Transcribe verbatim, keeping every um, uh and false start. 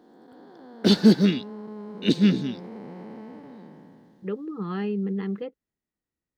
Đúng rồi, mình làm cái